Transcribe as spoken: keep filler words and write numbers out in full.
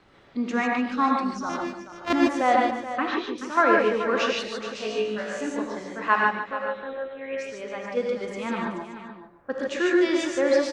and drank and calmed himself, and then said, I should be sorry if your worships were to take me for a simpleton for having me so seriously as I did to this animal. But the truth is, there's a